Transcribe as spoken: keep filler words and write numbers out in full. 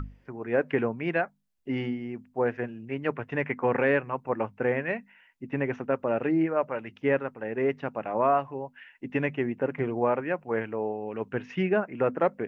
seguridad que lo mira y pues el niño pues tiene que correr, ¿no? Por los trenes y tiene que saltar para arriba, para la izquierda, para la derecha, para abajo y tiene que evitar que el guardia pues lo, lo persiga y lo atrape.